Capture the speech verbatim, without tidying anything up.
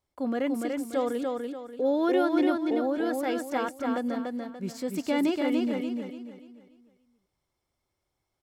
Kumaran silks സ്റ്റോറിൽ ഓരോന്നിനും ഓരോ സൈസ് ചാർട്ട് ഉണ്ടെന്ന് വിശ്വസിക്കാനേ കഴിയുന്നില്ല.